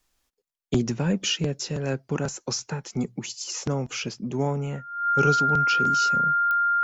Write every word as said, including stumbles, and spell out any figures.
"I dwaj przyjaciele po raz ostatni uścisnąwszy dłonie, rozłączyli się."